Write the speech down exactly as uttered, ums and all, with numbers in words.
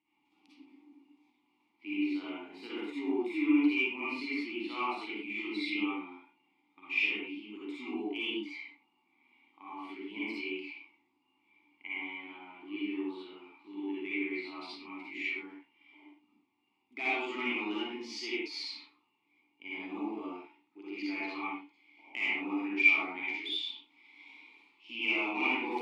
These, uh, instead of two oh two intake one sixty exhaust like you usually see on, on Chevy, he put two oh eight uh, for the intake, and uh, I believe it was a little bit bigger exhaust, I'm not too sure. Guy was running eleven six in a Nova with these guys on, and one hundred shot nitrous. He uh, wanted to go